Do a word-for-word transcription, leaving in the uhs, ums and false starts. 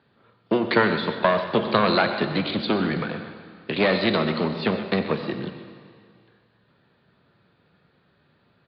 Aucun ne surpasse pourtant l'acte d'écriture lui-même, réalisé dans des conditions impossibles.